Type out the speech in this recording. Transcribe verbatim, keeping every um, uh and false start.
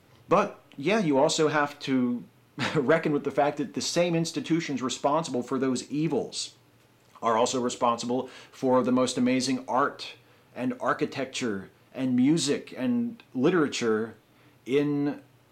But yeah, you also have to reckon with the fact that the same institutions responsible for those evils are also responsible for the most amazing art and architecture and music and literature in